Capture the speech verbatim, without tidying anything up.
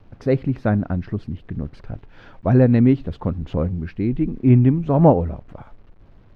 tatsächlich seinen Anschluss nicht genutzt hat, weil er nämlich, das konnten Zeugen bestätigen, in dem Sommerurlaub war.